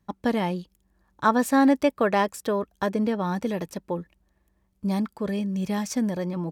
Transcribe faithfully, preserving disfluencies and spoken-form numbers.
അപ്പരായി, അവസാനത്തെ Kodak store അതിന്റെ വാതിലടച്ചപ്പോൾ ഞാൻ കുറെ നിരാശ നിറഞ്ഞ മുഖം